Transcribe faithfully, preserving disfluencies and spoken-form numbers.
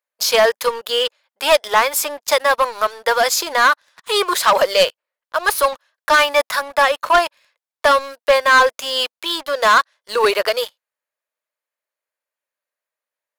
ꯁꯦꯜ-ꯊꯨꯝꯒꯤ ꯗꯦꯗꯂꯥꯏꯟꯁꯤꯡ ꯆꯠꯅꯕ ꯉꯝꯗꯕ ꯑꯁꯤꯅ ꯑꯩꯕꯨ ꯁꯥꯎꯍꯜꯂꯦ, ꯑꯃꯁꯨꯡ ꯀꯥꯏꯅꯊꯪꯗ ꯑꯩꯈꯣꯏ ꯇꯔꯝ ꯄꯦꯅꯥꯜꯇꯤ ꯄꯤꯗꯨꯅ ꯂꯣꯏꯔꯒꯅꯤ꯫